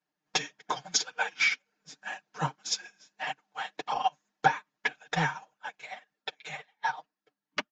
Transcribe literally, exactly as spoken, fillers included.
did consolations and promises, and went off back to the town again to get help.